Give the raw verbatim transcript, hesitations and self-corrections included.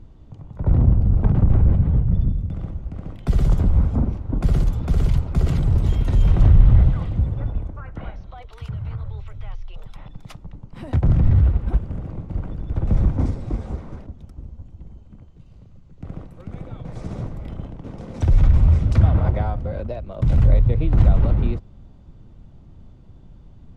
That motherfucker right there, he just got lucky.